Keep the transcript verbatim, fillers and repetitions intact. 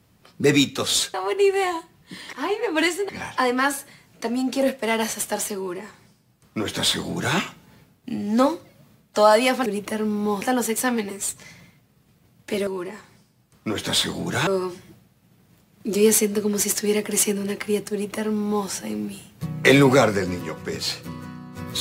Bebitos. Una buena idea. Ay, me parece... Claro. Además, también quiero esperar hasta estar segura. ¿No estás segura? No. Todavía falta hermosa los exámenes. Pero segura. ¿No estás segura? Yo, yo ya siento como si estuviera creciendo una criaturita hermosa en mí. En lugar del niño pez.